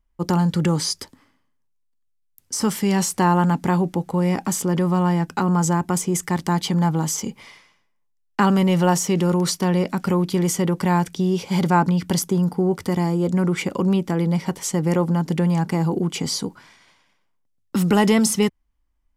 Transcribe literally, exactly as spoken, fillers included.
O talentu dost. Sofia stála na prahu pokoje a sledovala, jak Alma zápasí s kartáčem na vlasy. Alminy vlasy dorůstaly a kroutily se do krátkých, hedvábných prstýnků, které jednoduše odmítaly nechat se vyrovnat do nějakého účesu. V bledém světlu